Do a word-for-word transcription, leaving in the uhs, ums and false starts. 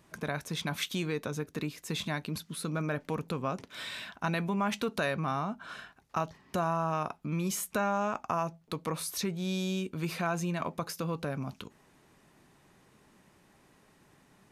která chceš navštívit a ze kterých chceš nějakým způsobem reportovat, a nebo máš to téma a ta místa a to prostředí vychází naopak z toho tématu.